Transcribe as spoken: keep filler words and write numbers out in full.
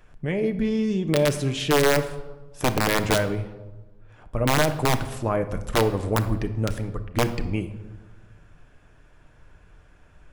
"Maybe, Master Sheriff," said the man dryly, "but I'm not going to fly at the throat of one who did nothing but good to me."